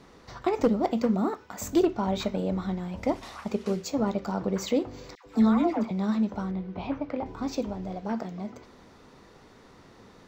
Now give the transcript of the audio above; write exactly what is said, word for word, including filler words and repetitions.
අනතුරුව එතුමා අස්ගිරි පාර්ශවයේ මහානායක අතිපූජ්‍ය වරකාගොඩ ශ්‍රී ඥානේන්ද්‍ර නාහිමිපාණන් බැහැ දැකලා ආශිර්වාද ලබා ගන්නත්